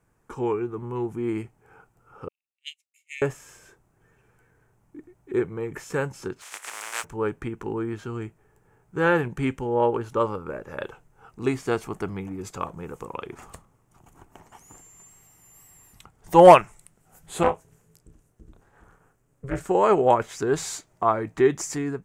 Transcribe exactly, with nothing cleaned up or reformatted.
Corey the movie. Uh, yes, it makes sense that manipulate people easily. That and people always love a redhead. At least that's what the media's taught me to believe. Thorn. So, before I watched this, I did see the